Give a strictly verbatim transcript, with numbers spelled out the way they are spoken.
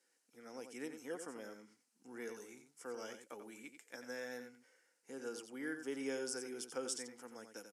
You know, like, you didn't hear from him, really, for, like, a week. And then he had those weird videos that he was posting from, like, the